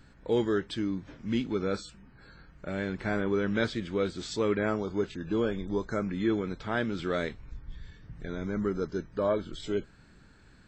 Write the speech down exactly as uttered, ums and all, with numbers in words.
over to meet with us, uh, and kind of their message was to slow down with what you're doing. We'll come to you when the time is right. And I remember that the dogs were sort of